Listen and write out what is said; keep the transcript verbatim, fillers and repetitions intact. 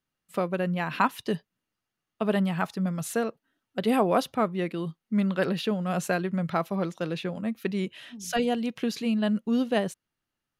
for, hvordan jeg har haft det, og hvordan jeg har haft det med mig selv. Og det har jo også påvirket mine relationer, og særligt med en parforholdsrelation, ikke? Fordi mm. så er jeg lige pludselig en eller anden udvask